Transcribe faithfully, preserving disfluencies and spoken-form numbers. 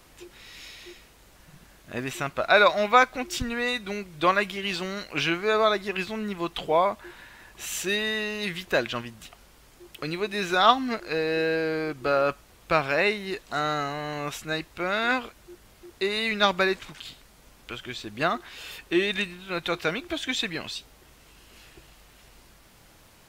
Elle est sympa. Alors, on va continuer donc dans la guérison. Je vais avoir la guérison de niveau trois. C'est vital, j'ai envie de dire. Au niveau des armes, euh, bah pareil, un sniper et une arbalète Wookie. Parce que c'est bien. Et les détonateurs thermiques parce que c'est bien aussi.